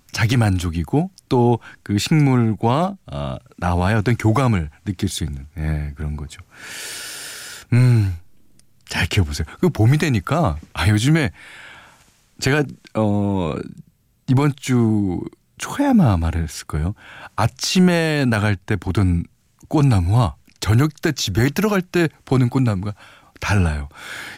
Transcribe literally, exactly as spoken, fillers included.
자기 만족이고 또 그 식물과 어, 나와의 어떤 교감을 느낄 수 있는 예, 그런 거죠. 음, 잘 키워보세요. 그 봄이 되니까 아 요즘에 제가 어 이번 주 초에 아마 말했을 거예요. 아침에 나갈 때 보던 꽃나무와 저녁 때 집에 들어갈 때 보는 꽃나무가 달라요.